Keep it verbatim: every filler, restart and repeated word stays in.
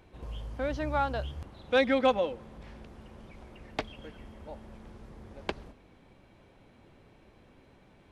Permission granted. Thank you, couple.